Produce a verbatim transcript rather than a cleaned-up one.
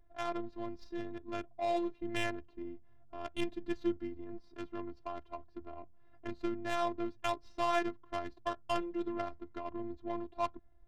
Adam's one sin, it led all of humanity uh, into disobedience, as Romans five talks about. And so now those outside of Christ are under the wrath of God. Romans one will talk about